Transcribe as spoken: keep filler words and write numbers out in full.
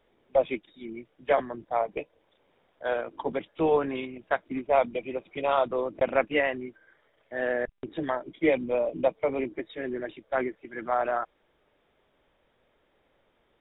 da cecchini già montate, eh, copertoni, sacchi di sabbia, filo spinato, terrapieni. Eh, insomma, Kiev dà proprio l'impressione di una città che si prepara